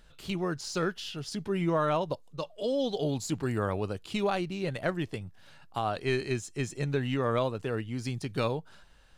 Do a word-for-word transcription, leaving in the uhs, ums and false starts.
keyword search or super U R L, the, the old, old super U R L with a Q I D and everything uh, is, is in their U R L that they were using to go.